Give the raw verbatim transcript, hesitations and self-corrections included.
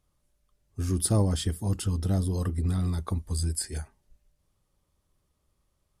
"Rzucała się w oczy od razu oryginalna kompozycja."